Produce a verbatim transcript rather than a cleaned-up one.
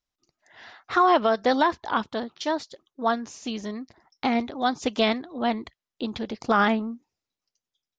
However, they left after just one season and once again went into decline.